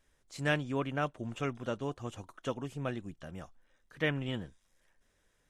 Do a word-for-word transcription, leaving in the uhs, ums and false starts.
지난 이월이나 봄철보다도 더 적극적으로 휘말리고 있다며 크렘린은